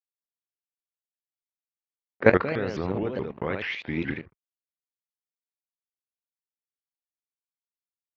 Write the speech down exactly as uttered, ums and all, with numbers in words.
Какая завода по четыре?